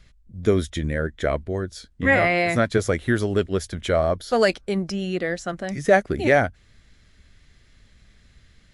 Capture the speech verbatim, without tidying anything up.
those generic job boards. You right. know? It's not just like, here's a list of jobs. So like Indeed or something. Exactly, yeah. yeah.